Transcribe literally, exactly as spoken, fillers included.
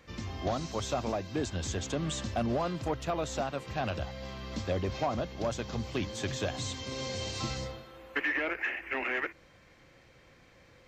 one for satellite business systems and one for Telesat of Canada. Their deployment was a complete success. If you got it, you don't have it.